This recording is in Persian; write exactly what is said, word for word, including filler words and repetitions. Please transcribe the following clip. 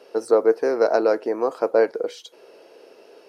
از رابطه و علاقه ما خبر داشت.